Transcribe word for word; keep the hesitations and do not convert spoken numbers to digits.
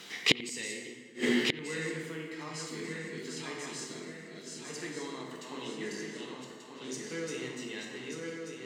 Can you say, can you wear a funny costume with his height system? It's been going on for twenty years. He's clearly hinting at the